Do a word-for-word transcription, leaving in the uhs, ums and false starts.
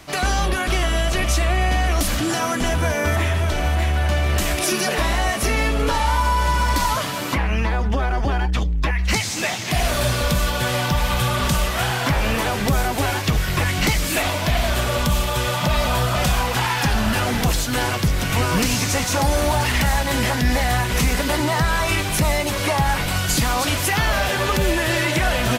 좋아하는 하나 그건 다 나일 테니까 차원이 다른 문을 열고